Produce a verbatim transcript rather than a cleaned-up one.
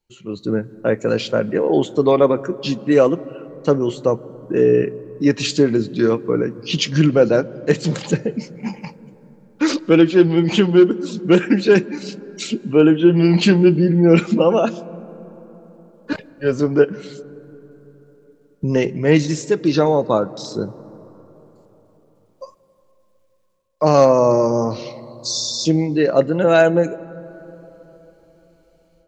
Değil mi arkadaşlar diye. O usta da ona bakıp ciddiye alıp tabii ustam e, yetiştiririz diyor böyle hiç gülmeden etmeden. Böyle bir şey mümkün mü? Böyle bir şey böyle bir şey mümkün mü bilmiyorum ama gözümde ne mecliste pijama partisi. Aa, şimdi adını vermek